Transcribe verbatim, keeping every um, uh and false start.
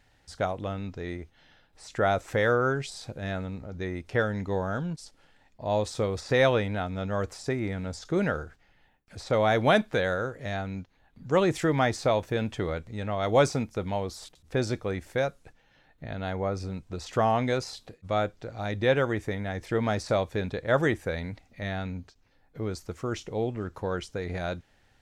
Scotland, the Strathfarers and the Cairngorms, also sailing on the North Sea in a schooner. So I went there and really threw myself into it. You know, I wasn't the most physically fit and I wasn't the strongest, but I did everything. I threw myself into everything, and it was the first older course they had.